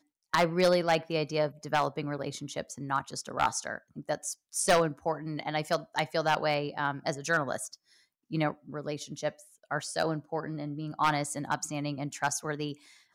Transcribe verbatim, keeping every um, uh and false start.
I really like the idea of developing relationships and not just a roster. I think that's so important. And I feel I feel that way um, as a journalist. You know, relationships are so important, and being honest and upstanding and trustworthy.